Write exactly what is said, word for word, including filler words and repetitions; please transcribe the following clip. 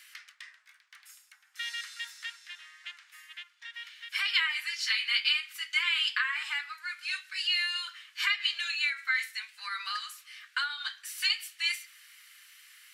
Hey guys, it's Shayna, and today I have a review for you. Happy New Year first and foremost. Um, since this